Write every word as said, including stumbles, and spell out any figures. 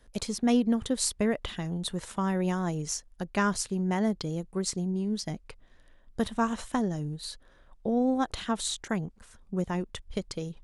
It is made not of spirit hounds with fiery eyes, a ghastly melody, a grisly music, but of our fellows, all that have strength without pity.